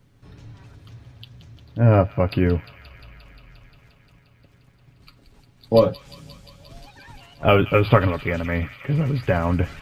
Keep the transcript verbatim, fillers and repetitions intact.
Ah, fuck you. What? I was, I was talking about the enemy, because I was downed.